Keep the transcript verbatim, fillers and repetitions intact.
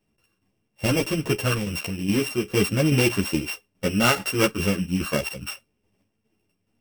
Hamilton quaternions can be used to replace many matrices, but not to represent view functions.